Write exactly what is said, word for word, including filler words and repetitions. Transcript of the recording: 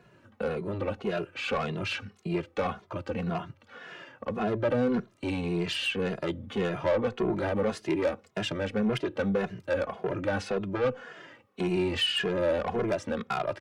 gondolatjel, sajnos, írta Katarina a Viberen, és egy hallgató, Gábor azt írja es em es-ben, most jöttem be a horgászatból, és a horgász nem állat